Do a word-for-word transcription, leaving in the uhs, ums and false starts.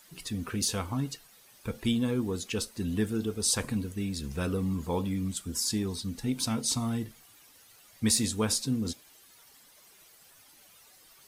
to increase her height. Peppino was just delivered of a second of these vellum volumes with seals and tapes outside. Missus Weston was